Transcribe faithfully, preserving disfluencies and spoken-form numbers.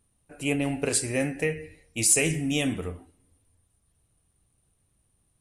Tiene un presidente y seis miembros.